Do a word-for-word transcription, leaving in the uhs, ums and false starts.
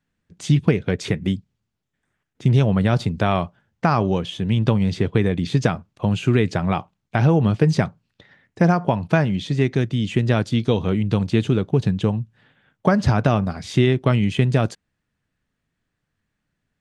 机会和潜力。今天我们邀请到大我使命动员协会的理事长彭书瑞长老来和我们分享，在他广泛与世界各地宣教机构和运动接触的过程中，观察到哪些关于宣教